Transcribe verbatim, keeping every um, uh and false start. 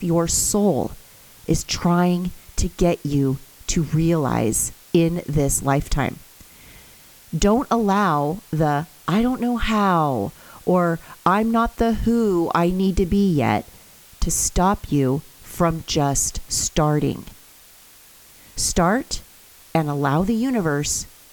your soul is trying to get you to realize in this lifetime. Don't allow the, I don't know how, or I'm not the who I need to be yet, to stop you from just starting. Start and allow the universe